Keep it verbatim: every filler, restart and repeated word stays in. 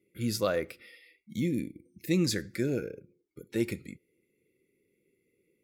he's like, you, things are good, but they could be